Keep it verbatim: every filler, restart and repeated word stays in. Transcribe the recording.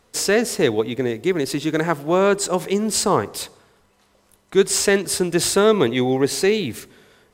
It says here what you're going to get given. It says you're going to have words of insight. Good sense and discernment you will receive.